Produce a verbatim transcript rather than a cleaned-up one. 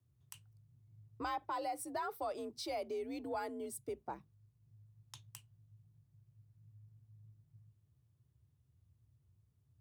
my paale sidon for im chair dey read one newspaper.